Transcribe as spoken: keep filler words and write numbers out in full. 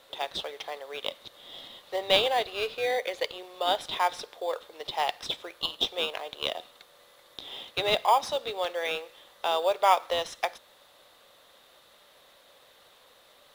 text while you're trying to read it. The main idea here is that you must have support from the text for each main idea. You may also be wondering, uh, what about this